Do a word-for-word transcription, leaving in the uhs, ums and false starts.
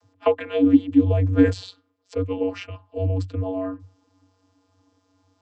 "How can I leave you like this?" said Volosha, almost in alarm.